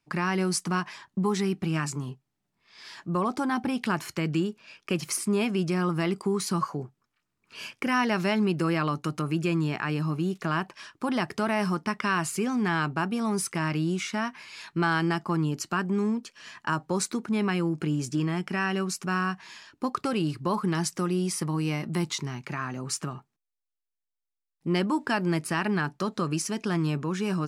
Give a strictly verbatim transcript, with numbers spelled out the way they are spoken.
kráľovstva Božej priazni. Bolo to napríklad vtedy, keď v sne videl veľkú sochu. Kráľa veľmi dojalo toto videnie a jeho výklad, podľa ktorého taká silná babylonská ríša má nakoniec padnúť a postupne majú prísť iné kráľovstvá, po ktorých Boh nastolí svoje večné kráľovstvo. Nebukadnecar na toto vysvetlenie Božieho